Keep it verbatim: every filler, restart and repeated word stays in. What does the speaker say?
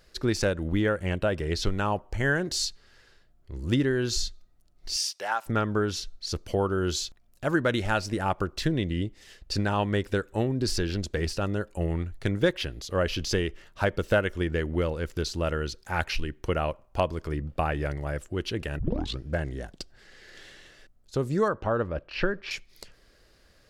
basically said, we are anti-gay. So now parents, leaders, staff members, supporters, everybody has the opportunity to now make their own decisions based on their own convictions. Or I should say, hypothetically, they will if this letter is actually put out publicly by Young Life, which again, hasn't been yet. So if you are part of a church,